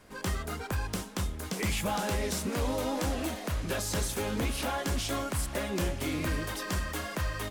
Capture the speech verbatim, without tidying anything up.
Ich weiß nun, dass es für mich einen Schutzengel gibt.